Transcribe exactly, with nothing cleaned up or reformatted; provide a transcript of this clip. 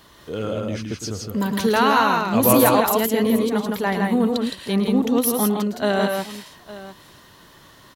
äh, an die Spitze. Na klar, aber muss sie ja auch. Sie hat ja nämlich noch einen kleinen Hund, den Brutus, und äh,